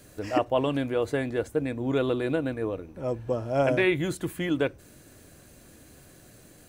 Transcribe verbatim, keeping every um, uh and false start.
ఆ పొలం నేను వ్యవసాయం చేస్తే నేను ఊరు వెళ్ళలేనా అనేవారండి. అంటే యూస్ టు ఫీల్ దట్